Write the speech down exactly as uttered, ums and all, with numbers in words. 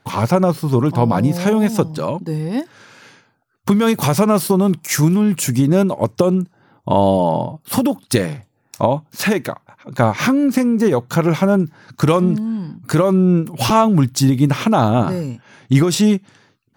과산화수소를 더 오. 많이 사용했었죠. 네. 분명히 과산화수소는 균을 죽이는 어떤 어, 소독제, 어, 세가, 그러니까 항생제 역할을 하는 그런 음. 그런 화학 물질이긴 하나 네. 이것이